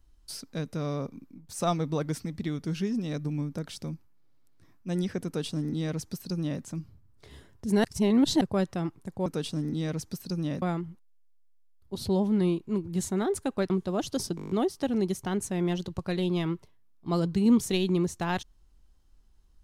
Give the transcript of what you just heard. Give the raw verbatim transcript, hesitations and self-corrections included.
это самый благостный период их жизни, я думаю, так что на них это точно не распространяется. Ты знаешь, я не мышлю, какой-то такой... Это точно не распространяется. Условный ну, диссонанс какой-то того, что, с одной стороны, дистанция между поколением молодым, средним и старшим